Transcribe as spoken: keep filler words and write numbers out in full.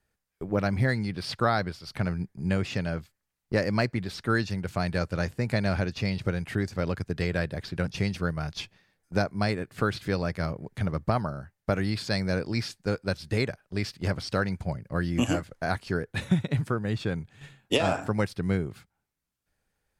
what I'm hearing you describe is this kind of notion of, yeah, it might be discouraging to find out that I think I know how to change, but in truth, if I look at the data, I actually don't change very much. That might at first feel like a kind of a bummer, but are you saying that at least the, that's data? At least you have a starting point, or you mm-hmm. have accurate information yeah. uh, from which to move?